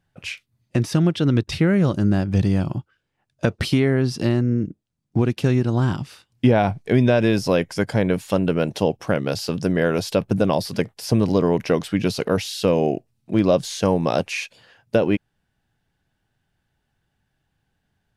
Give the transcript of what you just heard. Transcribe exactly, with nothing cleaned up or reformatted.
And so much of the material in that video appears in Would It Kill You to Laugh? Yeah, I mean, that is like the kind of fundamental premise of the Meredith stuff. But then also the, some of the literal jokes we just like are so, we love so much that we